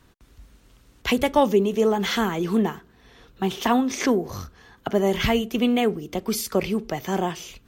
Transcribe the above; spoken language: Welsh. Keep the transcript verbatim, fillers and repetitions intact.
Paid â gofyn i fi lanhau hwnna. Mae'n llawn llwch a byddai rhaid i fi newid a gwisgo rhywbeth arall.